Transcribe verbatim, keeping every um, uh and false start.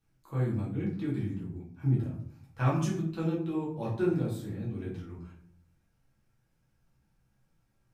그 음악을 띄워드리려고 합니다. 다음 주부터는 또 어떤 가수의 노래들로